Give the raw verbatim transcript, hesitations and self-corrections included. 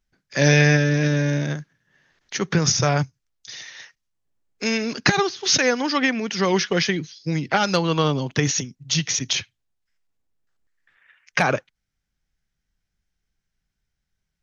É... Deixa eu pensar. Hum, cara, eu não sei, eu não joguei muitos jogos que eu achei ruim. Ah, não, não, não, não, não. Tem sim. Dixit. Cara,